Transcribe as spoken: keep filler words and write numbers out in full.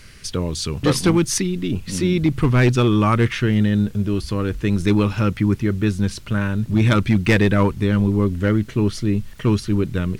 also. Just with C E D. Mm-hmm. C E D provides a lot of training and those sort of things. They will help you with your business plan. We help you get it out there, and we work very closely closely with them.